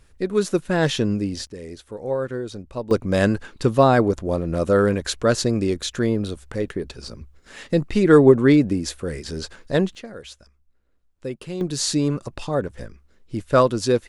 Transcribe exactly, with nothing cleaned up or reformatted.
It was the fashion these days for orators and public men to vie with one another in expressing the extremes of patriotism, and Peter would read these phrases and cherish them. They came to seem a part of him. He felt as if